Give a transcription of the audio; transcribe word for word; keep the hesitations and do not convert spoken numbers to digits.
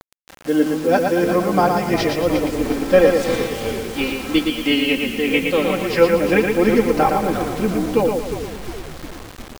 delle, delle problematiche c'erano di conflitto di interesse, che c'erano delle regole che votavano il contributo